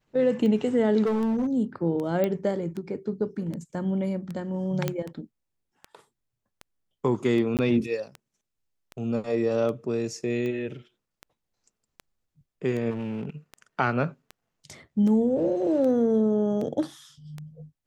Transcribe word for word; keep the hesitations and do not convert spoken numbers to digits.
Pero tiene que ser algo único. A ver, dale, ¿tú qué, tú qué opinas? Dame un ejemplo, dame una idea tú. Ok, una idea. Una idea puede ser em, Ana. No.